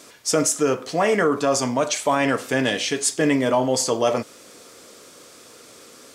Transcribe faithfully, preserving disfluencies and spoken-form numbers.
Since the planer does a much finer finish, it's spinning at almost eleven